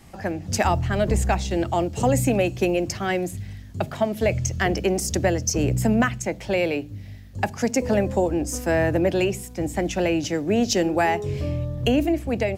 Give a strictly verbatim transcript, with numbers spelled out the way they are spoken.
Welcome to our panel discussion on policy making in times of conflict and instability. It's a matter, clearly, of critical importance for the Middle East and Central Asia region, where even if we don't